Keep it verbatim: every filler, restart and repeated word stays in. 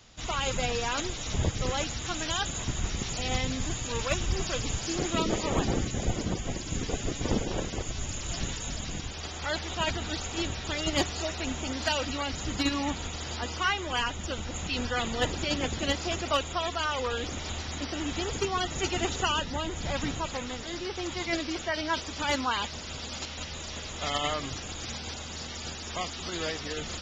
five A M The light's coming up, and we're waiting for the steam around the corner. Our photographer Steve Crane is scoping things out. He wants to do a time lapse of the steam drum lifting. It's going to take about twelve hours. And so he thinks he wants to get a shot once every couple minutes. Where do you think you're going to be setting up the time lapse? Um, possibly right here.